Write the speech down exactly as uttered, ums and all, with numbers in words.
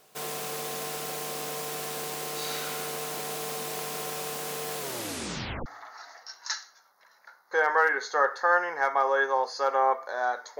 Okay, I'm ready to start turning. Have my lathe all set up at